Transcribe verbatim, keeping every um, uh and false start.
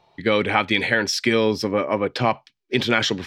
you go to have the inherent skills of a of a top international